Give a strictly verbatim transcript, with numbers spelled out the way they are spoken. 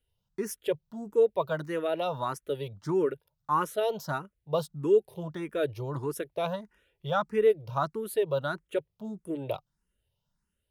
इस चप्पू को पकड़ने वाला वास्तविक जोड़ आसान सा बस दो खूंटे का जोड़ हो सकता है या फिर एक धातु से बना चप्पू कुंडा।